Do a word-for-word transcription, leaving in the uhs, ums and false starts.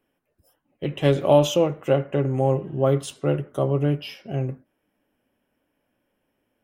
It has also attracted more widespread coverage and